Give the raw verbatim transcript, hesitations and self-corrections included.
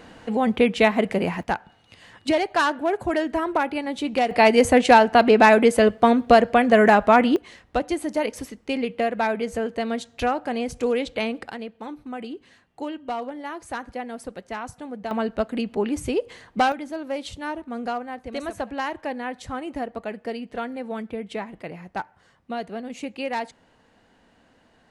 Wanted જાહેર કર્યા હતા। જ્યારે કાગવડ ખોડલધામ પાટિયા નજીક ગેરકાયદેસર ચાલતા બે બાયોડીઝલ પંપ પર પણ દરોડા પાડી પચીસ હજાર એકસો સિત્તેર લીટર બાયોડીઝલ તેમજ ટ્રક અને સ્ટોરેજ ટેન્ક અને પંપ મળી કુલ બાવન લાખ સાત હજાર નવસો પચાસનો મુદ્દામાલ પકડી પોલીસે બાયોડીઝલ વેચનાર, મંગાવનાર તેમજ સપ્લાયર કરનાર છની ધરપકડ કરી ત્રણને વોન્ટેડ જાહેર કર્યા હતા। મહત્વનું છે કે રાજ